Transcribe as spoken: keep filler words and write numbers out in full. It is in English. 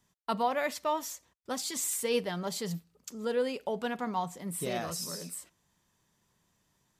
about our spouse, let's just say them. Let's just literally open up our mouths and say yes. those words.